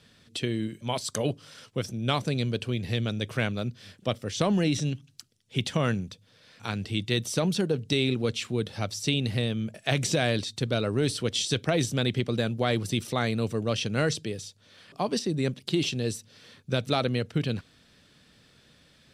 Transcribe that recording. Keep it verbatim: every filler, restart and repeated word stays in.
to Moscow with nothing in between him and the Kremlin. But for some reason, he turned and he did some sort of deal which would have seen him exiled to Belarus, which surprised many people then. Why was he flying over Russian airspace? Obviously, the implication is that Vladimir Putin